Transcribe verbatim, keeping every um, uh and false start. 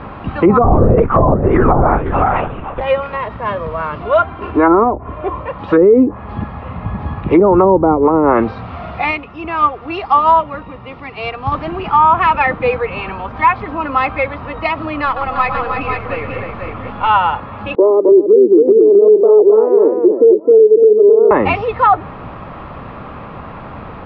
He's already crossed your line. Stay on that side of the line. Whoop. No. See? He don't know about lines. And, you know, we all work with different animals, and we all have our favorite animals. Thrasher's one of my favorites, but definitely not one of Michael and Peter's favorites. Uh, he For obvious reasons, he don't know about lines. He can't stay within the line. And he called